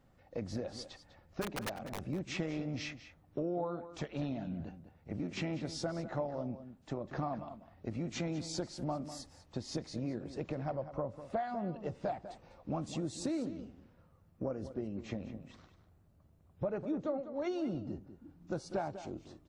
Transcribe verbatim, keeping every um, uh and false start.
exist. Think about it. If you change or to and, if you change a semicolon to a comma, if you change six months to six years, it can have a profound effect once you see what is being changed. But if you don't read the statute,